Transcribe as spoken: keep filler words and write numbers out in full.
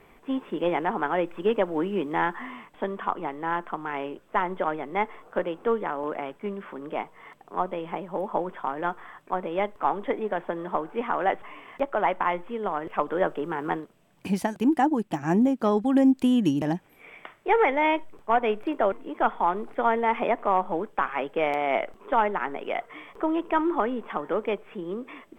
支持嘅人啦，同埋我哋自己嘅會員啊、信託人啊，同埋贊助人呢，佢哋都有誒捐款嘅。我哋係好好彩咯，我哋一講出呢個信號之後呢，一個禮拜之內籌到有幾萬蚊。其實點解會揀呢個烏倫迪尼嘅呢？因為呢，我哋知道呢個旱災呢係一個好大嘅災難嚟嘅，公益金可以籌到嘅錢